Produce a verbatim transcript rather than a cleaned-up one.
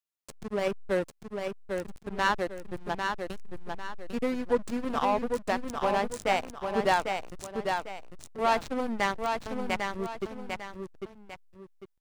too late for too late for the matter to the matter to the matter. Either you will do in all respect what I say, without without, or I shall announce the next